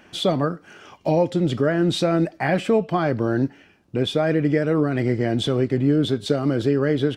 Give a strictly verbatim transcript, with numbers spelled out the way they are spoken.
Summer, Alton's grandson, Ashel Pyburn, decided to get it running again so he could use it some as he raises